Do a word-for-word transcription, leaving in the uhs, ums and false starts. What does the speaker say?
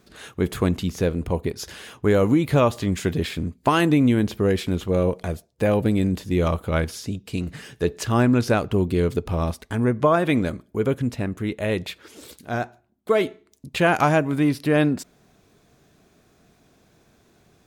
with twenty-seven pockets. We are recasting tradition, finding new inspiration as well as delving into the archives, seeking the timeless outdoor gear of the past and reviving them with a contemporary edge. Uh, great chat I had with these gents.